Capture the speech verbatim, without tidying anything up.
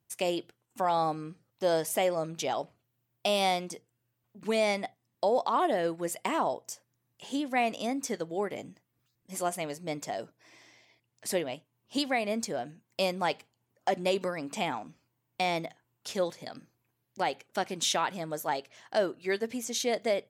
escape from the Salem jail. And when old Otto was out, he ran into the warden. His last name is Minto. So anyway, he ran into him in like a neighboring town and killed him. Like fucking shot him, was like, oh, you're the piece of shit that